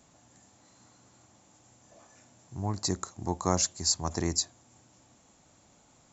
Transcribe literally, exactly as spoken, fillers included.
мультик букашки смотреть